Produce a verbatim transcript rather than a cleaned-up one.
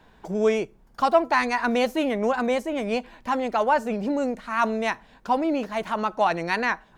คุยเขาต้องการไง Amazing อย่างนู้น Amazing อย่างนี้ทำอย่างกับว่าสิ่งที่มึงทำเนี่ยเขาไม่มีใครทำมาก่อนอย่างนั้นน่ะ